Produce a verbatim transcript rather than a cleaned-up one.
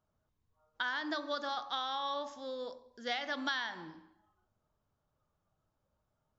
And what of that man?